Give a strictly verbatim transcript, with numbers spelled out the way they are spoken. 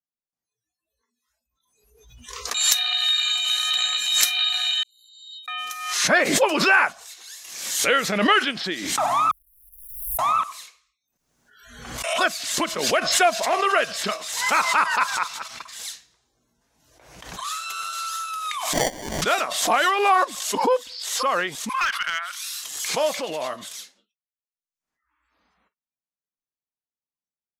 Hey, what was that? There's an emergency. Let's put the wet stuff on the red stuff. That a fire alarm? Oops, sorry. My bad. False alarm.